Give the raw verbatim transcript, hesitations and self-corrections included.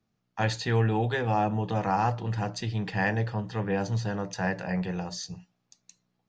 Als Theologe war er moderat und hat sich in keine Kontroversen seiner Zeit eingelassen.